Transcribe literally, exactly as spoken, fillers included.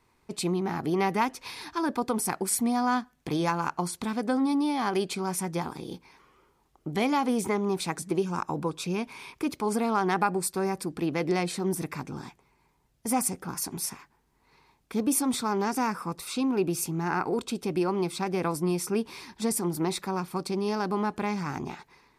či mi má vynadať, ale potom sa usmiala, prijala ospravedlnenie a líčila sa ďalej. Veľa významne však zdvihla obočie, keď pozrela na babu stojacu pri vedľajšom zrkadle. Zasekla som sa. Keby som šla na záchod, všimli by si ma a určite by o mne všade rozniesli, že som zmeškala fotenie, lebo ma preháňa.